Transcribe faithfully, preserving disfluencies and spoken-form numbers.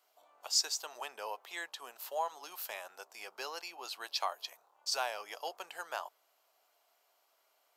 A system window appeared to inform Lu Fan that the ability was recharging. Xiaoya opened her mouth.